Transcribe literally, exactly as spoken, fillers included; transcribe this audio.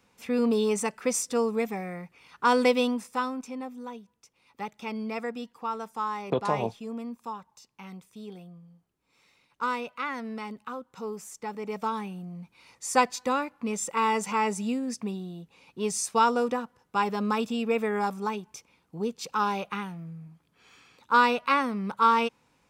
Through me is a crystal river, a living fountain of light that can never be qualified by human thought and feeling. I am an outpost of the divine. Such darkness as has used me is swallowed up by the mighty river of light, which I am. I am, I